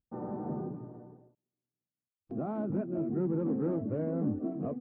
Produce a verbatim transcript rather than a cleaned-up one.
As I was sitting in this groovy little groove there, up